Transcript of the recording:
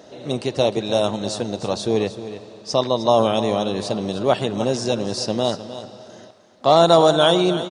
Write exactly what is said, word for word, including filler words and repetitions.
من كتاب الله ومن سنة رسوله صلى الله عليه وعلى وسلم من الوحي المنزل من السماء. قال: والعين